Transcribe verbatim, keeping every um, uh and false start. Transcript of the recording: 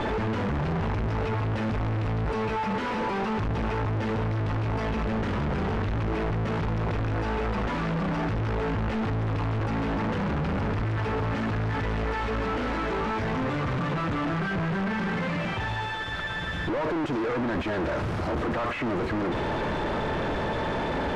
Welcome to the Urban Agenda, a production of the community.